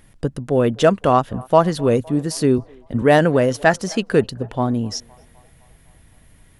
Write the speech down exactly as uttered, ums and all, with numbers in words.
But the boy jumped off and fought his way through the Sioux and ran away as fast as he could to the Pawnees.